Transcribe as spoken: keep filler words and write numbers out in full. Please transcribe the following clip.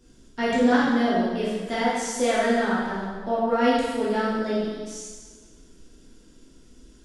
I do not know if that's serenata or right for young ladies.